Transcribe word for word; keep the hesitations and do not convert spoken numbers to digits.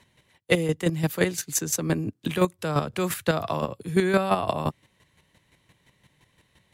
øh, den her forelskelse, som man lugter og dufter og hører og